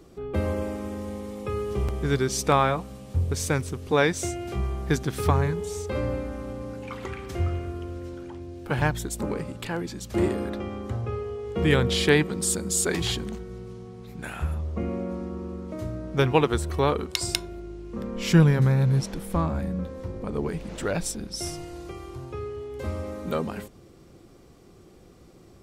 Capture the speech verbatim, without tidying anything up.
Is it his style, a sense of place, his defiance? Perhaps it's the way he carries his beard, the unshaven sensation. No. Then what of his clothes? Surely a man is defined by the way he dresses. No, my friend.